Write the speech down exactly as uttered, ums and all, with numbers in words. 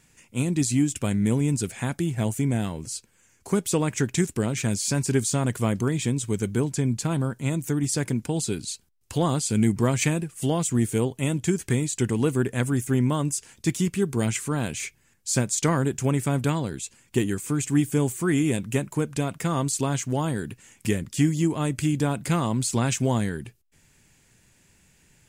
and is used by millions of happy, healthy mouths. Quip's electric toothbrush has sensitive sonic vibrations with a built-in timer and thirty-second pulses. Plus, a new brush head, floss refill, and toothpaste are delivered every three months to keep your brush fresh. Set start at twenty-five dollars. Get your first refill free at getquip.com slash wired. Get Q U I P dot com slash wired.